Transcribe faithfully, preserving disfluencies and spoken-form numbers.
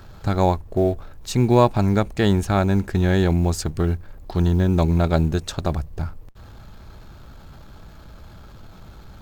다가왔고 친구와 반갑게 인사하는 그녀의 옆모습을 군인은 넋나간 듯 쳐다봤다.